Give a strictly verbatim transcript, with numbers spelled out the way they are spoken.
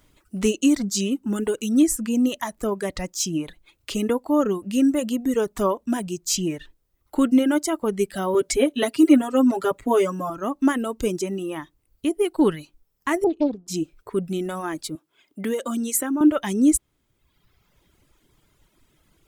Dhi ir ji mondo inyisgi ni atho gata chir, kendo koro gin be gibiro tho ma gichier. Kudni nochako dhi ka ote, lakini noromo gapuoyo moro manopenje niya, idhi kure? Adhi ir ji, kudni nowacho. Dwe onyisa mondo anyis